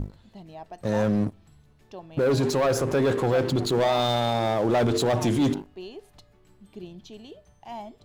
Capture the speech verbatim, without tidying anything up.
דניה פתח. באיזושהי צורה האסטרטגיה קורית בצורה, אולי בצורה טבעית. Paste, green chili and